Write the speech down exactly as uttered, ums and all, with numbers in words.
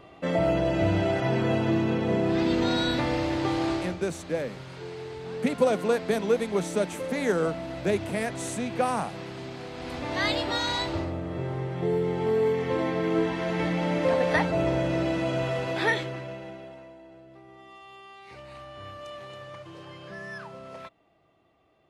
In this day, people have been living with such fear, they can't see God.